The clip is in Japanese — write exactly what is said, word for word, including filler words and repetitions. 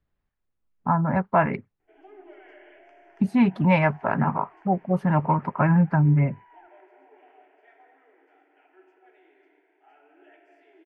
あの、やっぱり、一時期ね、やっぱなんか、高校生の頃とか読んでたんで、